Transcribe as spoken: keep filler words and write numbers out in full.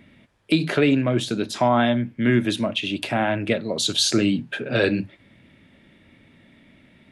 eat clean most of the time, move as much as you can, get lots of sleep, and